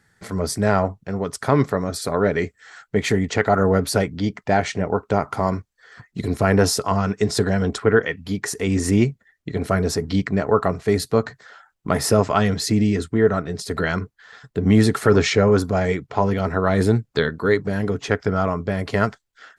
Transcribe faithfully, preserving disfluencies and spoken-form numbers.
from us now and what's come from us already, make sure you check out our website, geek dash network dot com. You can find us on Instagram and Twitter at geeksaz. You can find us at Geek Network on Facebook. Myself, I am C D is Weird on Instagram. The music for the show is by Polygon Horizon. They're a great band. Go check them out on Bandcamp.